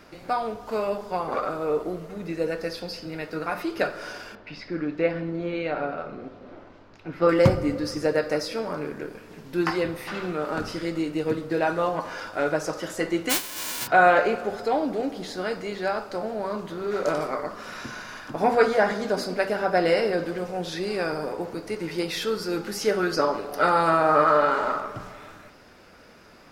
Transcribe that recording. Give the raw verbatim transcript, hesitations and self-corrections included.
Pas encore euh, au bout des adaptations cinématographiques, puisque le dernier euh, volet des, de ces adaptations, hein, le, le deuxième film hein, tiré des, des Reliques de la Mort, euh, va sortir cet été. Euh, et pourtant, donc, il serait déjà temps hein, de euh, renvoyer Harry dans son placard à balai, de le ranger euh, aux côtés des vieilles choses poussiéreuses. Hein. Euh,